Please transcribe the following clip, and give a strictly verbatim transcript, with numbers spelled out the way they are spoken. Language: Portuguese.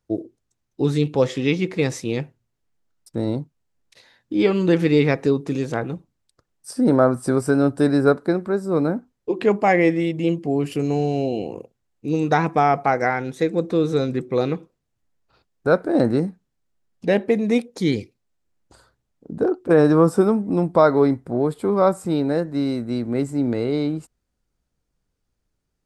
o- os impostos desde criancinha. Sim. E eu não deveria já ter utilizado. Sim, mas se você não utilizar, é porque não precisou, né? O que eu paguei de, de imposto não, não dava para pagar, não sei quantos anos de plano. Depende. Depende de quê? Depende. Você não, não pagou imposto assim, né? De, de mês em mês.